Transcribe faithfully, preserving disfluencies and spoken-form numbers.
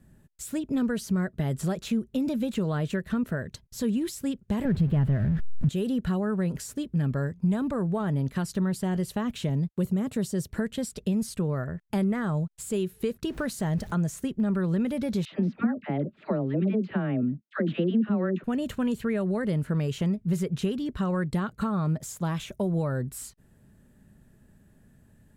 Sleep Number smart beds let you individualize your comfort, so you sleep better together. J D Power ranks Sleep Number number one in customer satisfaction with mattresses purchased in-store. And now, save fifty percent on the Sleep Number limited edition smart bed for a limited time. For J D Power twenty twenty-three award information, visit j d power dot com slash awards.